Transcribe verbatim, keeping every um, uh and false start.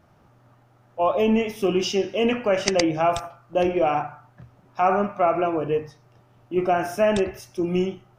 or any solution, any question that you have that you are having problem with it, you can send it to me